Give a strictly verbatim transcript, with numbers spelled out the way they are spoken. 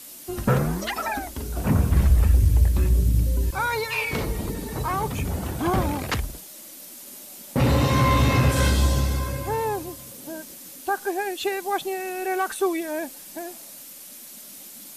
Ouch! Tak się właśnie relaksuję.